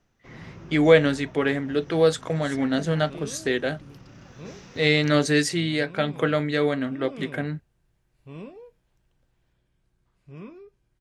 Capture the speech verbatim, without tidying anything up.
Y bueno, si por ejemplo tú vas como a alguna zona costera, ¿Mm? eh, no sé si acá en ¿Mm? Colombia, bueno, lo ¿Mm? aplican. ¿Mm? ¿Mm?